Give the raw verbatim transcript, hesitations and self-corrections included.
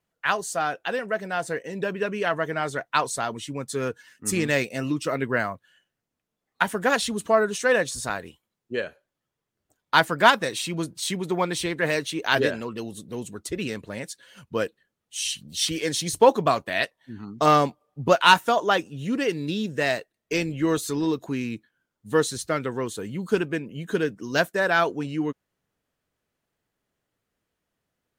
outside. I didn't recognize her in W W E. I recognized her outside when she went to mm-hmm. T N A and Lucha Underground. I forgot she was part of the Straight Edge Society. Yeah. I forgot that she was she was the one that shaved her head. She I yeah. didn't know those those were titty implants, but she, she and she spoke about that. Mm-hmm. Um, but I felt like you didn't need that in your soliloquy versus Thunder Rosa. You could have been you could have left that out when you were